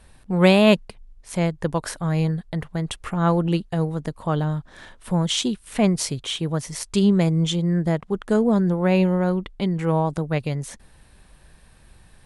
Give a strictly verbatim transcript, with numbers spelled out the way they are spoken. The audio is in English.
"Reg," said the box iron, and went proudly over the collar, for she fancied she was a steam engine that would go on the railroad and draw the wagons.